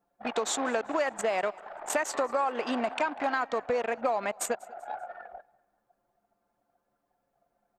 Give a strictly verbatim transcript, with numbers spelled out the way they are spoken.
sul due a zero, sesto gol in campionato per Gomez.